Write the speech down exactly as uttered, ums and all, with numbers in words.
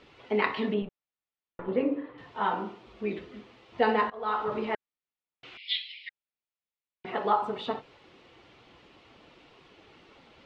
and that can be challenging. Um, we've done that a lot where we had had lots of shut